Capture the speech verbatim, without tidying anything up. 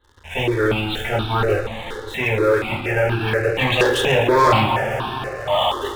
Fingers come hard. See if I can get under there. There's a spin.